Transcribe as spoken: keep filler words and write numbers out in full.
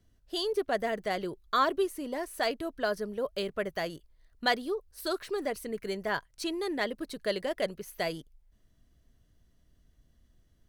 Heinz పదార్థాలు ఆర్బిసిల సైటోప్లాజంలో ఏర్పడతాయి మరియు సూక్ష్మదర్శిని క్రింద చిన్న నలుపు చుక్కలుగా కనిపిస్తాయి.